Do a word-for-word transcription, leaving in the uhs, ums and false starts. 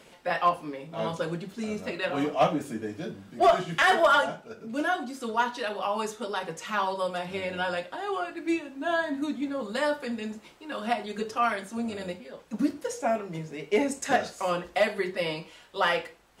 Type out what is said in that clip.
that off of me. My mom's like, would you please take that well, off? Well, obviously they didn't. Well, I, well I, when I used to watch it, I would always put like a towel on my head, yeah. and I like, I wanted to be a nun who, you know, left and then, you know, had your guitar and swinging in the hill. With The Sound of Music, it has touched yes. on everything. Like,